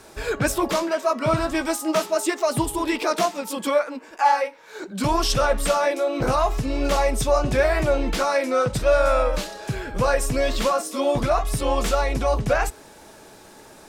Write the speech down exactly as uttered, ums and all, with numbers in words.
Bist du komplett verblödet? Wir wissen, was passiert. Versuchst du die Kartoffel zu töten? Ey, du schreibst einen Haufen Lines, von denen keine trifft. Weiß nicht, was du glaubst zu sein, doch best